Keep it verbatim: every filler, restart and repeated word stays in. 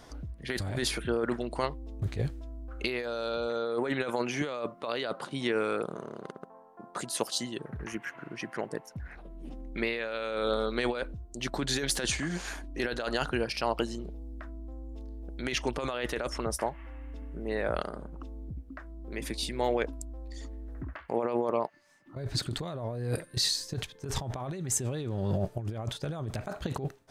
Je l'ai trouvé ouais. sur euh, Le Bon Coin. Ok. Et euh, ouais, il me l'a vendu à, pareil, à prix, euh, prix de sortie, j'ai plus, j'ai plus en tête. Mais, euh, mais ouais, du coup, deuxième statue, et la dernière que j'ai acheté en résine. Mais je compte pas m'arrêter là pour l'instant. Mais, euh, mais effectivement, ouais. Voilà, voilà. Ouais, parce que toi, alors, euh, peut-être en parler, mais c'est vrai, on, on le verra tout à l'heure, mais t'as pas de préco.